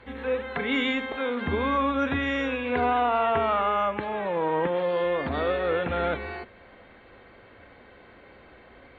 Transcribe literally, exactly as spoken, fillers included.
प्रीत गुरिया